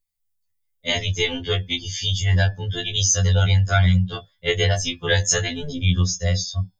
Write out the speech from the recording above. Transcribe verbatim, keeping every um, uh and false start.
È ritenuto il più difficile dal punto di vista dell'orientamento e della sicurezza dell'individuo stesso.